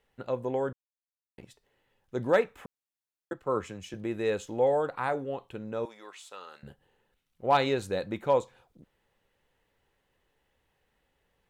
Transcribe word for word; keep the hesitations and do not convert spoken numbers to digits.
of the Lord Jesus Christ. The great prayer of every person should be this: Lord, I want to know your Son. Why is that? Because